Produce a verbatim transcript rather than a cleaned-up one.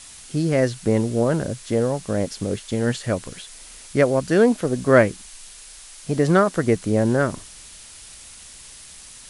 He has been one of General Grant's most generous helpers. Yet while doing for the great, he does not forget the unknown.